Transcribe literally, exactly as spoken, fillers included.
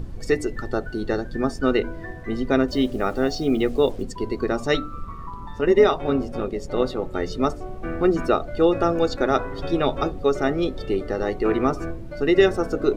苦節語っていただきますので、身近な地域の新しい魅力を見つけてください。それでは本日のゲストを紹介します。本日は京丹後市から比企野明子さんに来ていただいております。それでは早速